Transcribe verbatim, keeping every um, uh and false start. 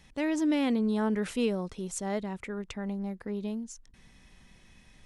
"There is a man in yonder field," he said, after returning their greetings.